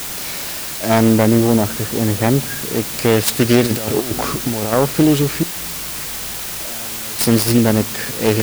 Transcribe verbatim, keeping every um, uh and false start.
En ben nu woonachtig in Gent. Ik uh, studeerde daar ook moraalfilosofie. En sindsdien ben ik eigenlijk